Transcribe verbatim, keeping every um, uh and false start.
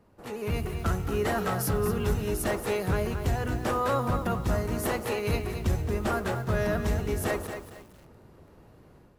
अंकिरा हसूलु सके हाई करू तो होठो परी सके पे मद पे मिली सके।